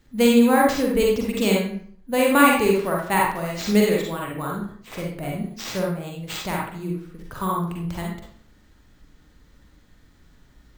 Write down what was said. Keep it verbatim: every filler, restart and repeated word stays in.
Then you are too big to begin, though you might do for a fat boy if Smithers wanted one, said Ben, surveying the stout youth with calm contempt.